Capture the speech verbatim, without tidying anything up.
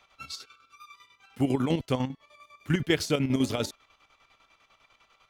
Pour longtemps, plus personne n'osera